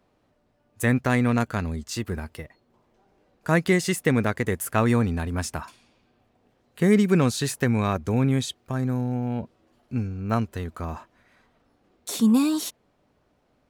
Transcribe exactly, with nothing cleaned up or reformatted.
全体の中の一部だけ、会計システムだけで使うようになりました。経理部のシステムは導入失敗の、なんていうか。記念碑。